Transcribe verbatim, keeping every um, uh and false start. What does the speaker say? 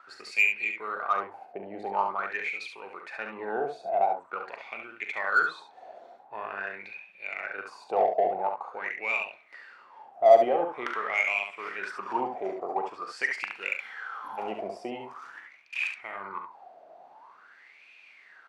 It's the same paper I've been using on my dishes for over ten years. I've built one hundred guitars, and uh, it's still holding up quite well. Uh, the other paper I offer is the blue paper, which is a sixty grit. And you can see um,